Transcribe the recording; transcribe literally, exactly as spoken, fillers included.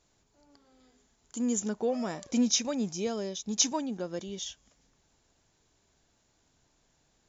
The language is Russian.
ты незнакомая ты ничего не делаешь ничего не говоришь